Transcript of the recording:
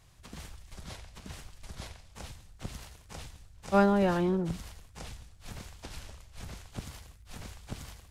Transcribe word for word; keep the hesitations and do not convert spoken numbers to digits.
Ouais, non, y a rien là.